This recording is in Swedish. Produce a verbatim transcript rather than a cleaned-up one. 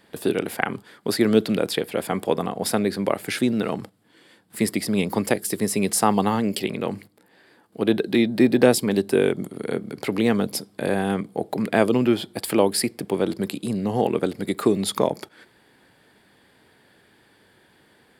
eller fyra eller fem. Och så skriver de ut de där tre, fyra, fem poddarna. Och sen liksom bara försvinner de. Det finns liksom ingen kontext. Det finns inget sammanhang kring dem. Och det är det, det, det där som är lite problemet. Eh, och om, även om du, ett förlag sitter på väldigt mycket innehåll och väldigt mycket kunskap.